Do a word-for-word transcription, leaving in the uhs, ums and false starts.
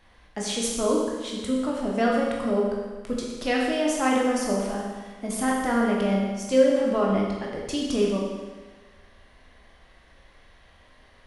As she spoke, she took off her velvet cloak, put it carefully aside on a sofa, and sat down again, still in her bonnet, at the tea-table.